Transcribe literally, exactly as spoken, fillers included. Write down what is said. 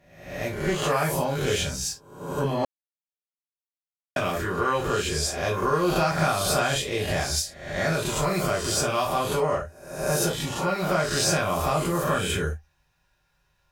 Angry Cry Home Cushions. For more off your Burrow purchase at burrow.com slash ACAST and up to twenty-five percent off outdoor. That's up to twenty-five percent off outdoor furniture.